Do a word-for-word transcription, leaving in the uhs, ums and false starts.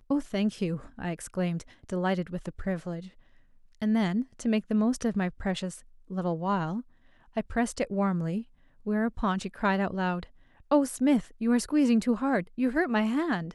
"Oh, thank you," I exclaimed, delighted with the privilege. And then, to make the most of my precious little while, I pressed it warmly, whereupon she cried out loud, "Oh, Smith, you are squeezing too hard. You hurt my hand."